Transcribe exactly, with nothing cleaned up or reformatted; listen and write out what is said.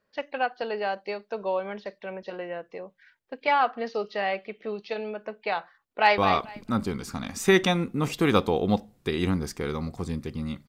Sector आप चले जाते हो, अब तो गवर्नमेंट सेक्टर में चले जाते हो। तो क्या आपने सोचा है कि फ्यूचर में, मतलब क्या प्राइवेट?はなんていうんですかね、政権の一人だと思っているんですけれども、個人的に